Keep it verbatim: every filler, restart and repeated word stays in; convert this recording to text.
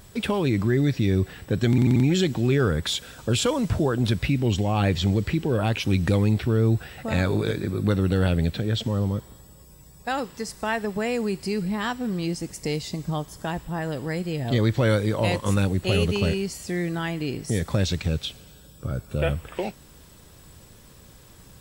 I totally agree with you that the music lyrics are so important to people's lives and what people are actually going through, wow. uh, whether they're having a t yes, Marla. Oh, just by the way, we do have a music station called Sky Pilot Radio. Yeah, we play all, on that. We play all the eighties through nineties. Yeah, classic hits. But uh, yeah, cool.